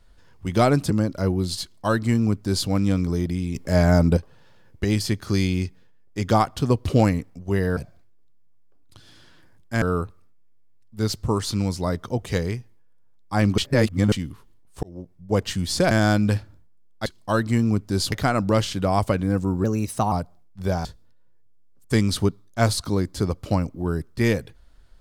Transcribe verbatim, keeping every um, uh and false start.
We got intimate. I was arguing with this one young lady, and basically it got to the point where this person was like, okay, I'm going to get you for what you said. And I was arguing with this. I kind of brushed it off. I never really thought that things would escalate to the point where it did.